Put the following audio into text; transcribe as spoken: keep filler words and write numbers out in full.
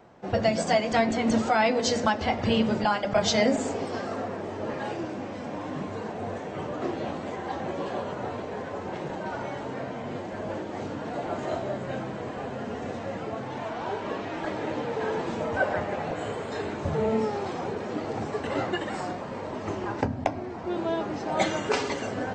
But they say they don't tend to fray, which is my pet peeve with liner brushes.